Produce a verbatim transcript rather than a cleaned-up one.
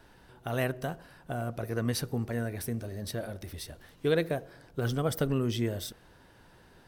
alerta eh, perquè també s'acompanya d'aquesta intel·ligència artificial. Jo crec que les noves tecnologies